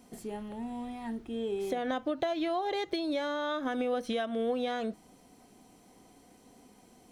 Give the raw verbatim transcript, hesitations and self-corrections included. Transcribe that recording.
Wasiamu yanki Sana puta yore tinya Hami wasiamu yanki